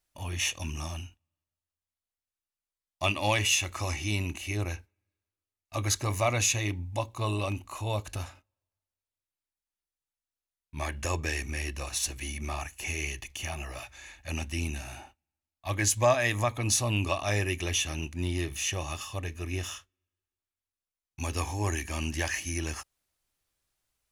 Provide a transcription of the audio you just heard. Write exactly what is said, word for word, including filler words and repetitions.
Ois umlán. An ois a cohín círe, agus go bhara sé bucail an cóachta. Mar dubé médas a bhí mar céad ceanara in a dína, agus ba é bhacan son go éirigh leis an gníomh seo a choirigh riach, mar do thuirigh an diachílach